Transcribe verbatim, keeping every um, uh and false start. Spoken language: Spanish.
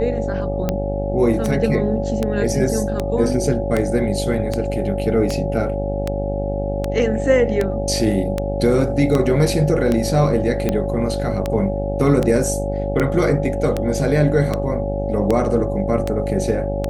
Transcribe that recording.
es a Japón. Uy, o sea, me llamó muchísimo la ese atención es, Japón. Ese es el país de mis sueños, el que yo quiero visitar. ¿En serio? Sí, yo digo, yo me siento realizado el día que yo conozca Japón. Todos los días, por ejemplo, en TikTok me sale algo de Japón, lo guardo, lo comparto, lo que sea.